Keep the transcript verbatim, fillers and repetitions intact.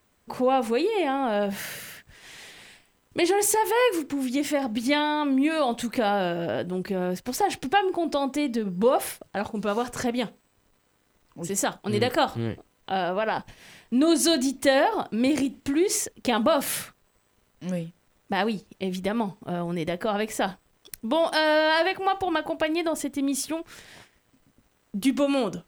Quoi, voyez, hein euh... Mais je le savais que vous pouviez faire bien mieux, en tout cas. Euh, donc, euh, c'est pour ça, je peux pas me contenter de bof, alors qu'on peut avoir très bien. Oui. C'est ça, on mmh. est d'accord. Mmh. Euh, voilà. Nos auditeurs méritent plus qu'un bof. Oui. Bah oui, évidemment, euh, on est d'accord avec ça. Bon, euh, avec moi pour m'accompagner dans cette émission, du beau monde.